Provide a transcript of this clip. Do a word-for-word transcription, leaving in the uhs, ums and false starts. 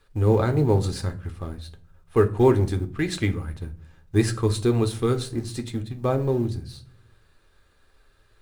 No animals are sacrificed, for according to the priestly writer, this custom was first instituted by Moses.